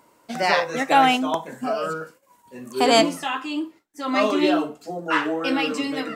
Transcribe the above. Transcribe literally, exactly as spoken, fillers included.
that. So You're going. Her Hit it. Are you stalking? So am I oh, doing? Yeah, am I doing the